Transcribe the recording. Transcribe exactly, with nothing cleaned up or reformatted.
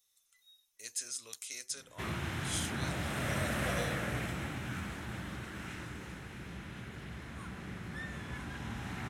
It is located on Australia.